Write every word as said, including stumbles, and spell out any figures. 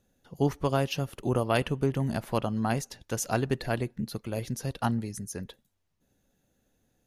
Rufbereitschaft oder Weiterbildung erfordern meist, dass alle Beteiligten zur gleichen Zeit anwesend sind.